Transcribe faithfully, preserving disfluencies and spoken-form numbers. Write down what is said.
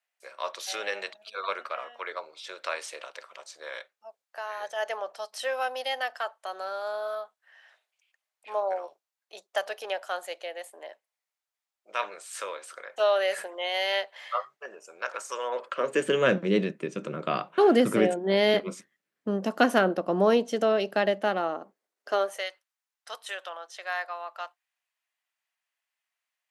ね、あと数年で出来上がるから、これがもう集大成だって形で。そっか、じゃあでも途中は見れなかったな。もう行った時には完成形ですね。多分そうですかね。そうですね。残念ですよね。なんかその完成する前見れるってちょっとなんかそうですよね。うん、タカさんとかもう一度行かれたら完成途中との違いが分かっ